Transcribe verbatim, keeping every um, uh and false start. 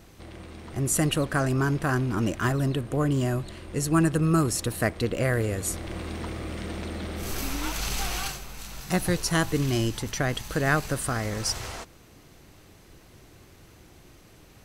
And central Kalimantan on the island of Borneo is one of the most affected areas. Efforts have been made to try to put out the fires,